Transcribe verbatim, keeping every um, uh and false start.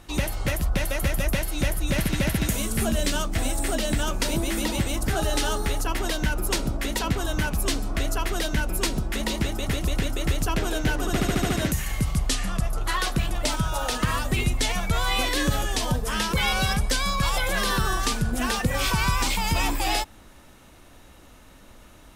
Bitch pulling up, bitch pulling up, bitch pulling up, bitch I'm pulling up too, bitch I'm pulling up too, bitch I'm pulling up too, bitch bitch bitch bitch bitch bitch bitch I'm pulling up. I'll be there for you, I'll be there for you. When you're going through, hey hey hey.